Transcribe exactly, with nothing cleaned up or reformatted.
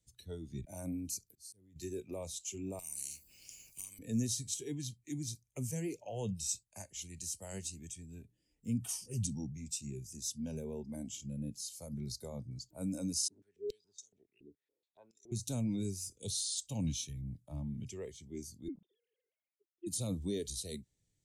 COVID. And so we did it last July. Um, in this, it was it was a very odd, actually, disparity between the incredible beauty of this mellow old mansion and its fabulous gardens, and and the and it was done with astonishing, um, directed with, with. It sounds weird to say